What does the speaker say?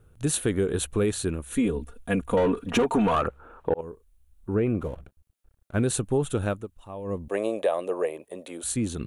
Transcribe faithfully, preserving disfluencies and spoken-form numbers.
This figure is placed in a field and called Jokumar, or rain god, and is supposed to have the power of bringing down the rain in due season.